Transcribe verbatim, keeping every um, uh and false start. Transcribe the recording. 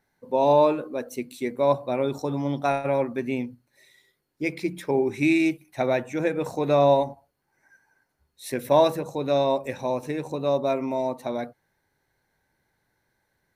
بال و تکیهگاه برای خودمون قرار بدیم. یکی توحید، توجه به خدا، صفات خدا، احاطه خدا بر ما، توکل